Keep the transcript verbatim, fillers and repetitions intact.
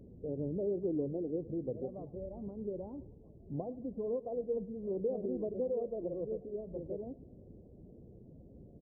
कोई लोने लगे फ्री बर्गर मन दे रहा मंच की छोड़ो, पहले जो चीज लोडे फ्री बर्गर होता है।